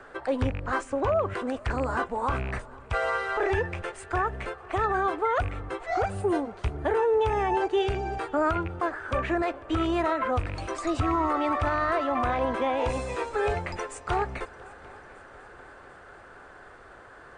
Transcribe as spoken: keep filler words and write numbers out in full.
Непослушный колобок. Прыг, скок, колобок, вкусненький, румяненький. Он похож на пирожок с изюминкою маленькой. Прыг, скок,